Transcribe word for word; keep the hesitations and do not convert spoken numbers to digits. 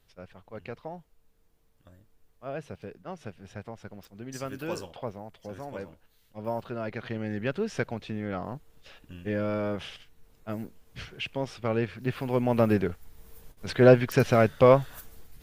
Ça va faire quoi, quatre ans? Ouais. Ouais, ouais, ça fait. Non, ça fait. Attends, ça commence en Ça fait deux mille vingt-deux. trois ans. Trois ans, Ça trois fait ans, trois ouais. ans. On va entrer dans la quatrième année bientôt si ça continue là, hein. Hmm. Et euh, pff, un- pff, je pense par l'eff- l'effondrement d'un des deux. Parce que là, vu que ça s'arrête pas.